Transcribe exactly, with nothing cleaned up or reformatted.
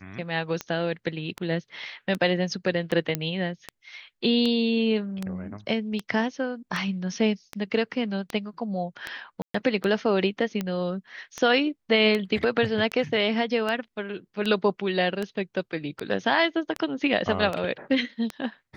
que ¿Mm? me ha gustado ver películas, me parecen súper entretenidas. Y Qué mm, bueno. en mi caso, ay, no sé, no creo que no tengo como una película favorita, sino soy del tipo de persona que se deja llevar por, por lo popular respecto a películas. Ah, esta está conocida, esa me la va a Ok. ver.